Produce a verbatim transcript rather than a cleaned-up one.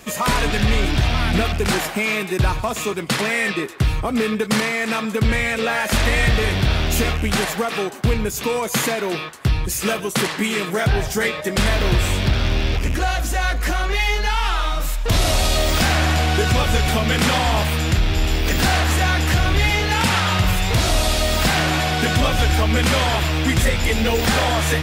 It's harder than me. Nothing is handed. I hustled and planned it. I'm in demand. I'm the man last standing. Champions rebel when the scores settle. It's levels to being rebels draped in medals. The gloves are coming off. The gloves are coming off. The gloves are coming off. The gloves are coming off. We taking no loss.